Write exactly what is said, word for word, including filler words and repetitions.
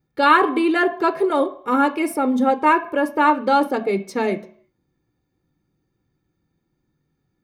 Car dealer कखनऊ अहाँके समझौताक प्रस्ताव दऽ सकैत छथि।